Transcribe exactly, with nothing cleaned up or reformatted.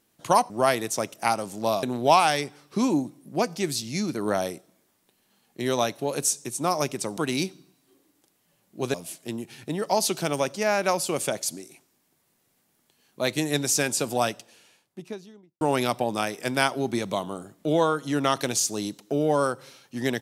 proper right, it's like out of love. And why, who, what gives you the right? And you're like, well, it's it's not like it's a pretty. Well, and, you, and you're also kind of like, yeah, it also affects me. Like in, in the sense of like, because you're going to be throwing up all night and that will be a bummer. Or you're not going to sleep. Or you're going to